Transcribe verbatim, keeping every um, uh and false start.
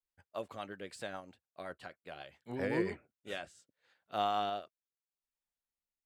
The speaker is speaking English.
of Contradict Sound, our tech guy. Hey. Yes. Uh,